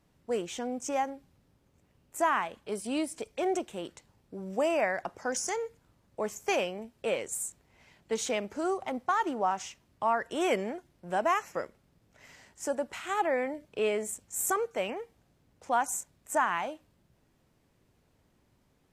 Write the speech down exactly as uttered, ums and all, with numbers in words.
卫生间. 在 is used to indicate where a person or thing is. The shampoo and body wash are in the bathroom. So the pattern is something plus 在